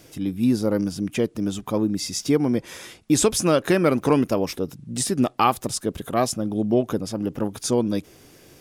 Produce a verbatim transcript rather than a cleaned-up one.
телевизорами, замечательными звуковыми системами. И, собственно, Кэмерон, кроме того, что это действительно авторское, прекрасное, глубокое, на самом деле, провокационное